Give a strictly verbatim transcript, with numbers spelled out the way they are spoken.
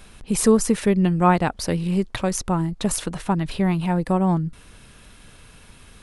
He saw Sir Ferdinand ride up, so he hid close by, just for the fun of hearing how he got on.